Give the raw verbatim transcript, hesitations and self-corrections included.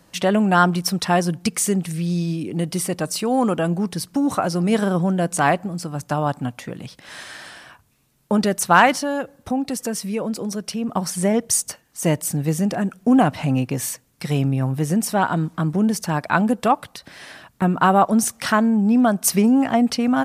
Stellungnahmen, die zum Teil so dick sind wie eine Dissertation oder ein gutes Buch, also mehrere hundert Seiten und sowas dauert natürlich. Und der zweite Punkt ist, dass wir uns unsere Themen auch selbst setzen. Wir sind ein unabhängiges Gremium. Wir sind zwar am, am Bundestag angedockt, ähm, aber uns kann niemand zwingen, ein Thema